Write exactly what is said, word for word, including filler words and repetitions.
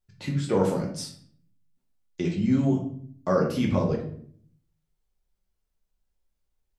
two storefronts. If you are a TeePublic